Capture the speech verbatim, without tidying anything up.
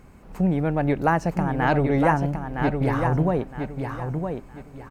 พรุ่งนี้มันวันหยุดราชการนะรู้หรือยังหยุดยาวด้วยหยุดยาวด้วย